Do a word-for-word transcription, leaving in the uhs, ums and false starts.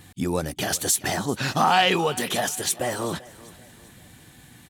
You want to cast a spell? I want to cast a spell.